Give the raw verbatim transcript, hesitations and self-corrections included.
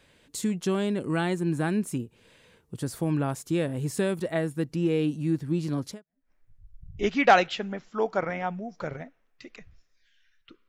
to join Rise Mzansi, which was formed last year. He served as the D A Youth Regional Chairman. एक ही direction में flow कर रहे हैं या move कर रहे हैं, ठीक है. तो